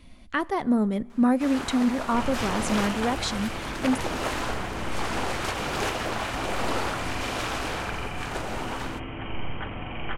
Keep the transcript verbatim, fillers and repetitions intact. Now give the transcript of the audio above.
At that moment, Marguerite turned her opera glass in our direction and